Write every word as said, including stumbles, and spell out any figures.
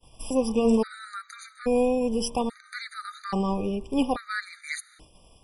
ze względu gdzieś tam i nie chorowali.